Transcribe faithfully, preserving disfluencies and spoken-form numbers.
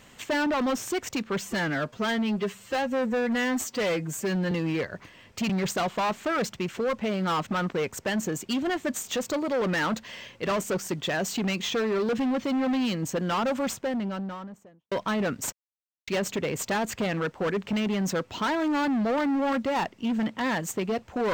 found almost sixty percent are planning to feather their nest eggs in the new year. Teeing yourself off first before paying off monthly expenses, even if it's just a little amount. It also suggests you make sure you're living within your means and not overspending on non-essential items. Yesterday, StatsCan reported Canadians are piling on more and more debt even as they get poorer.